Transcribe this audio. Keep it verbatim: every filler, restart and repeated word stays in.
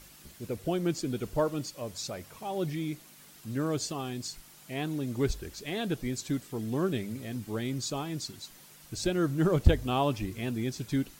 with appointments in the departments of psychology, neuroscience, and linguistics, and at the Institute for Learning and Brain Sciences, the Center of Neurotechnology, and the Institute